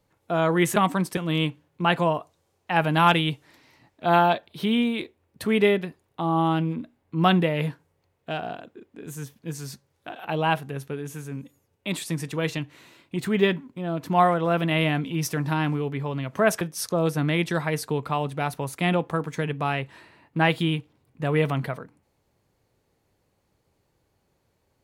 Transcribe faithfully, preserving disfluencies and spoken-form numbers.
uh, recently, constantly, Michael Avenatti, uh, he tweeted on Monday. Uh, this is this is I laugh at this, but this is an interesting situation. He tweeted, you know, tomorrow at eleven a.m. Eastern Time, we will be holding a press to disclose a major high school college basketball scandal perpetrated by Nike that we have uncovered.